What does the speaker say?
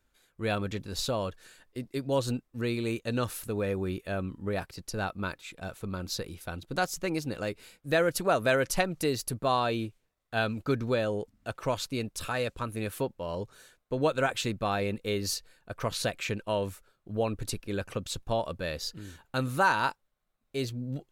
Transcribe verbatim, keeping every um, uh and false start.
Real Madrid to the sword. It, it wasn't really enough the way we um, reacted to that match uh, for Man City fans. But that's the thing, isn't it? Like, their, well, their attempt is to buy um, goodwill across the entire pantheon of football, but what they're actually buying is a cross-section of one particular club supporter base. Mm. And that is